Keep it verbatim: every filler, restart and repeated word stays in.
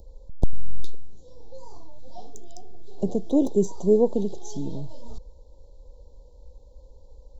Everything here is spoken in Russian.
это только из твоего коллектива